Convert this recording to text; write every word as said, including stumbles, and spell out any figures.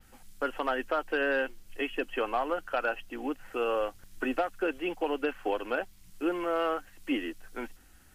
personalitate excepțională care a știut să privească dincolo de forme în spirit. În